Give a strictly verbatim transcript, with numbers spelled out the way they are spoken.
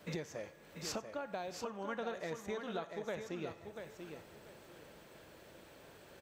जैसा है। सबका डायपोल मोमेंट अगर ऐसे है तो लाखों का ऐसे ही है।